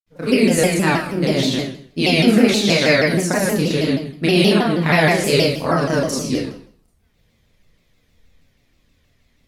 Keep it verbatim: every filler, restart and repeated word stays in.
In this condition, the infrastructure investigation may not be safe for those you.